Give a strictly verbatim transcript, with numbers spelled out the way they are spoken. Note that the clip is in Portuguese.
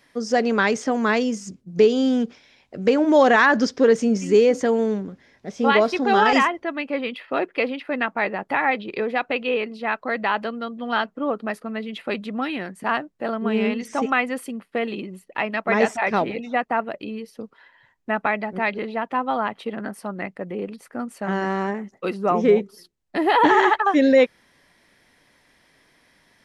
os animais são mais bem, bem humorados, por assim dizer, são, assim, Eu acho que gostam foi o mais. horário também que a gente foi, porque a gente foi na parte da tarde, eu já peguei eles já acordados andando de um lado pro outro, mas quando a gente foi de manhã, sabe? Pela manhã Hum, eles estão sim, mais assim, felizes. Aí na parte da mais tarde calmo. ele já tava, isso, na parte da tarde ele já tava lá, tirando a soneca dele, descansando, Ah, depois do que, almoço. que legal.